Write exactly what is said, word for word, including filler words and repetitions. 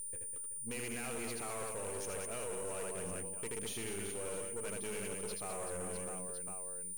maybe now he's powerful, he's like, oh, well, I can like pick and choose what, what I'm doing with this power and this power and power. And